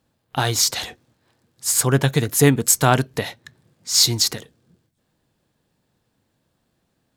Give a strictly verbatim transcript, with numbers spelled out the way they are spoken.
愛してる。それだけで全部伝わるって信じてる。